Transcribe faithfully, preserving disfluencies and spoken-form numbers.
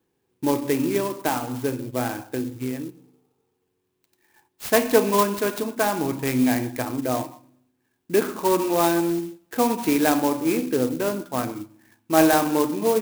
một tình yêu tạo dựng và tự nhiên. Sách Châm Ngôn cho chúng ta một hình ảnh cảm động. Đức khôn ngoan không chỉ là một ý tưởng đơn thuần, mà là một ngôi